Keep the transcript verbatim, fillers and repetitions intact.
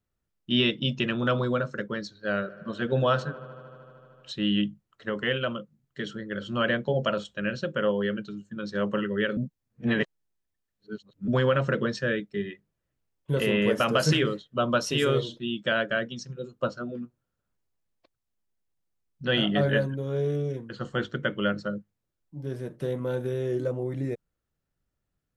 y, y tienen una muy buena frecuencia. O sea, no sé cómo hacen. Sí, creo que, la, que sus ingresos no harían como para sostenerse, pero obviamente eso es financiado por el gobierno. Entonces, muy buena frecuencia de que Los eh, van impuestos. vacíos, van Sí, vacíos son. y cada, cada quince minutos pasan uno. No, Ah, y es- es- hablando de, eso fue espectacular, ¿sabes? de ese tema de la movilidad.